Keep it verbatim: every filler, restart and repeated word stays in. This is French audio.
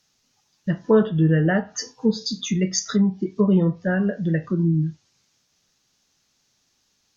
La pointe de la Latte constitue l'extrémité orientale de la commune.